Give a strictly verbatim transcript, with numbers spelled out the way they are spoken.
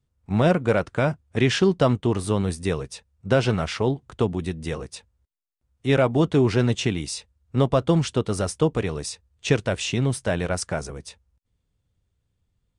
Мэр городка решил там тур-зону сделать, даже нашел, кто будет делать. И работы уже начались, но потом что-то застопорилось, чертовщину стали рассказывать.